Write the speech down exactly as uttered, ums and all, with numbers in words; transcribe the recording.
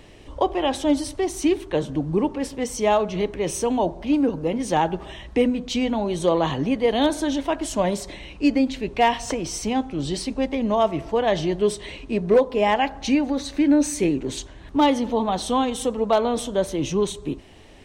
Operações específicas do Grupo Especial de Repressão ao Crime Organizado permitiram isolar lideranças de facções, identificar seiscentos e cinquenta e nove foragidos e bloquear ativos financeiros. Mais informações sobre o balanço da Sejusp.